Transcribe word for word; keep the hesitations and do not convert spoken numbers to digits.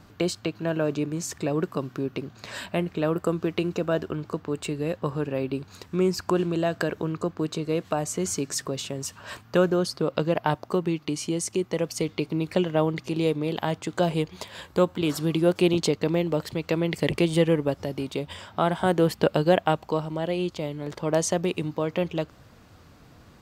Test technology means cloud computing. And cloud computing के बाद उनको पूछे गए ओवर राइडिंग मीन्स कुल मिलाकर उनको पूछे गए पाँच से सिक्स क्वेश्चंस। तो दोस्तों अगर आपको भी टीसीएस की तरफ से टेक्निकल राउंड के लिए मेल आ चुका है तो प्लीज़ वीडियो के नीचे कमेंट बॉक्स में कमेंट करके ज़रूर बता दीजिए। और हाँ दोस्तों, अगर आपको हमारा ये चैनल थोड़ा सा भी इम्पोर्टेंट लग